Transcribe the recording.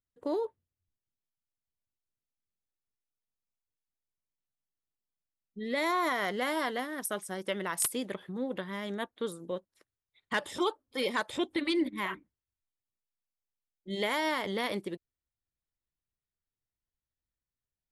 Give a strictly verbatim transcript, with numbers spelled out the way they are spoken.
لا لا لا، صلصة هيتعمل على الصدر حموضة، هاي ما بتزبط. هتحطي هتحطي منها. لا لا، انت